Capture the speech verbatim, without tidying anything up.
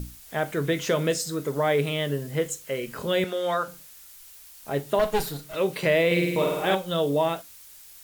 after Big Show misses with the right hand and hits a Claymore. I thought this was okay, but I don't know what